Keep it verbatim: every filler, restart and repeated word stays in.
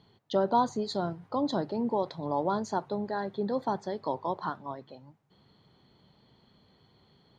在巴士上，剛才經過銅鑼灣霎東街，見到發仔哥哥拍外景